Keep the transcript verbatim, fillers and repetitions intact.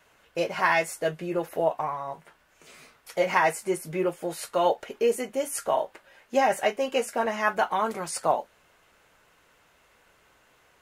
It has the beautiful, um, it has this beautiful sculpt. Is it this sculpt? Yes, I think it's going to have the Andra sculpt.